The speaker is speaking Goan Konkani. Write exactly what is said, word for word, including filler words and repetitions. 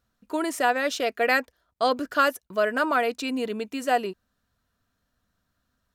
एकुणिसाव्या शेंकड्यांत अबखाझ वर्णमाळेची निर्मिती जाली.